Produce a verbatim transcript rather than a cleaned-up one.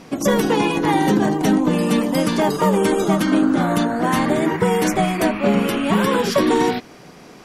So remember when we lived at Valley, let me know why did we stay that way? I should have